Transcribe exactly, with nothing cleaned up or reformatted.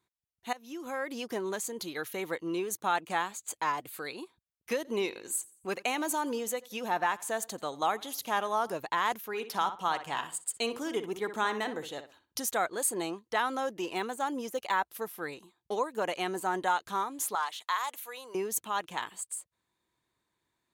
Have you heard you can listen to your favorite news podcasts ad-free? Good news. With Amazon Music, you have access to the largest catalog of ad-free top podcasts included with your Prime membership. To start listening, download the Amazon Music app for free or go to amazon.com slash ad-free news podcasts.